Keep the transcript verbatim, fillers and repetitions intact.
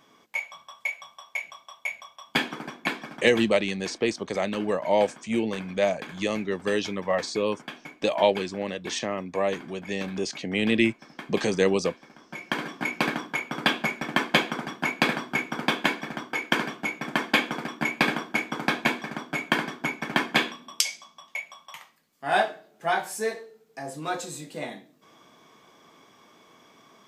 everybody in this space, because I know we're all fueling that younger version of ourselves that always wanted to shine bright within this community, because there was a all right, practice it as much as you can.